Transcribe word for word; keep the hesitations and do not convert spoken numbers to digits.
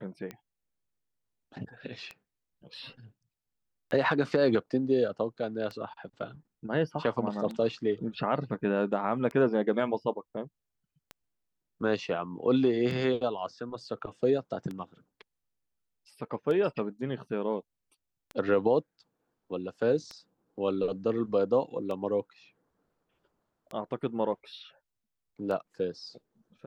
فرنسية. ماشي. اي حاجه فيها اجابتين دي اتوقع ان هي صح، فاهم؟ ما هي صح، شايفه ما ما أنا اخترتهاش ليه؟ مش عارفة كده، ده عاملة كده زي جميع ما سبق، فاهم؟ ماشي يا عم، قول لي ايه هي العاصمه الثقافيه بتاعت المغرب؟ الثقافية، طب اديني اختيارات. الرباط ولا فاس ولا الدار البيضاء ولا مراكش؟ أعتقد مراكش. لا، فاس.